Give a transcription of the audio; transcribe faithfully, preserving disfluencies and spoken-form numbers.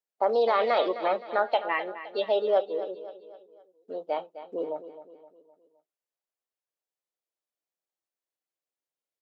แล้วมีร้านไหนอีกไหมนอกจากร้านที่ให้เลือกนี้มีไหมมีไหม